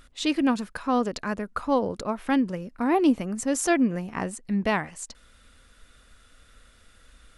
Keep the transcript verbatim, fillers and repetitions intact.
She could not have called it either cold or friendly, or anything so certainly as embarrassed.